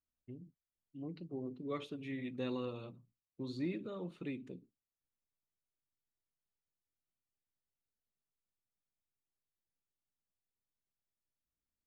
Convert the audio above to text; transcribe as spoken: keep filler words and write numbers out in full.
Hum, Muito boa. Tu gosta de dela cozida ou frita?